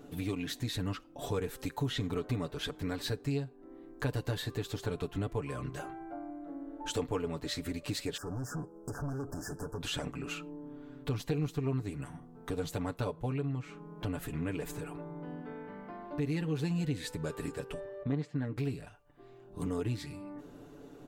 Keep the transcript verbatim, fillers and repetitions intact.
βιολιστής ενός χορευτικού συγκροτήματος από την Αλσατία, κατατάσσεται στο στρατό του Ναπολέοντα. Στον πόλεμο της Ιβηρικής Χερσονήσου εχμαλωτίζεται από τους Άγγλους. Τον στέλνουν στο Λονδίνο και όταν σταματά ο πόλεμος τον αφήνουν ελεύθερο. Περιέργως δεν γυρίζει στην πατρίδα του, μένει στην Αγγλία. Γνωρίζει